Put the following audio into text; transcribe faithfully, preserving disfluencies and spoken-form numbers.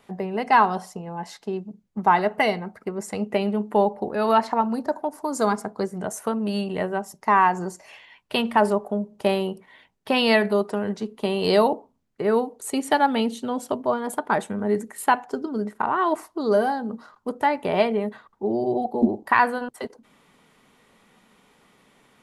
É bem legal, assim, eu acho que vale a pena, porque você entende um pouco. Eu achava muita confusão essa coisa das famílias, das casas, quem casou com quem, quem herdou o trono de quem. Eu, eu, sinceramente, não sou boa nessa parte. Meu marido que sabe todo mundo. Ele fala, ah, o fulano, o Targaryen, o, o, o casa, não sei.